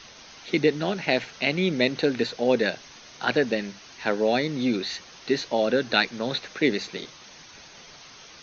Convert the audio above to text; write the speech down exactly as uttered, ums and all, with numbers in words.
He did not have any mental disorder other than heroin use disorder diagnosed previously.